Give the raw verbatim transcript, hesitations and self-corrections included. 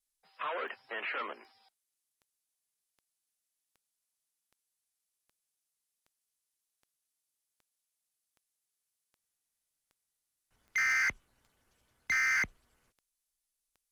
Howard and Sherman.